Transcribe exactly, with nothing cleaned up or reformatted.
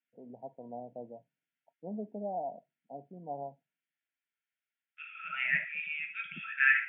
اللي حصل معايا كذا، ننزل كده عشرين مرة.